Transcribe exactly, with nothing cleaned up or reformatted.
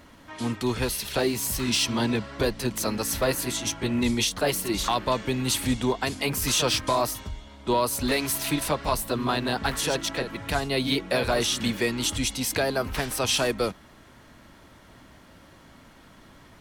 Und du hörst fleißig meine Battles an, das weiß ich, ich bin nämlich dreißig. Aber bin nicht wie du ein ängstlicher Spaß. Du hast längst viel verpasst, denn meine Einzigartigkeit wird keiner je erreicht. Wie wenn ich durch die Skyline Fensterscheibe